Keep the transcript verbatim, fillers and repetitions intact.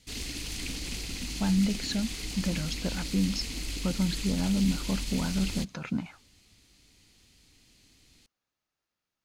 Juan Dixon, de los Terrapins, fue considerado el mejor jugador del torneo.